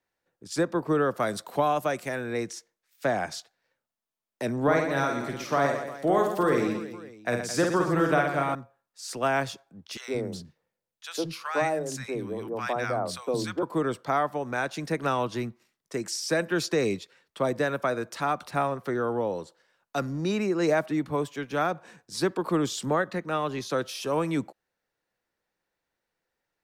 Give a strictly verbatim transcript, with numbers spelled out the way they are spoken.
ZipRecruiter finds qualified candidates fast. And right, right now, you can try it for free at ZipRecruiter.com slash James. Just, Just try and see. You'll, you'll, you'll find, find out. out. So, so ZipRecruiter's powerful matching technology takes center stage to identify the top talent for your roles. Immediately after you post your job, ZipRecruiter's smart technology starts showing you